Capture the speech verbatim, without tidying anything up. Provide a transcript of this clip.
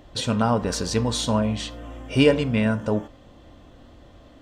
emocional dessas emoções realimenta o